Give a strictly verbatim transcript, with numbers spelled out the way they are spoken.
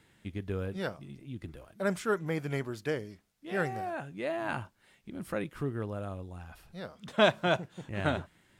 you could do it. Yeah. You, you can do it. And I'm sure it made the neighbor's day yeah, hearing that. Yeah, yeah. Even Freddy Krueger let out a laugh. Yeah. yeah.